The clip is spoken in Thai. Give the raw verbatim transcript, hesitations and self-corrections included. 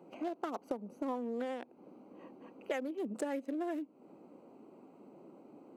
แค่ตอบส่งๆอ่ะแกไม่เห็นใจฉันเลย